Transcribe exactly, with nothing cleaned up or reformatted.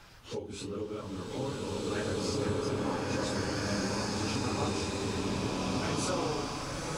Focus a little bit on the orbital layers and just and so